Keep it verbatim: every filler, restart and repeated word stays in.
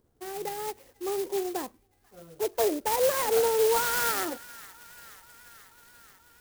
ได้ได้มึงกูแบบกูตื่นเต้นแทนมึงว่ะ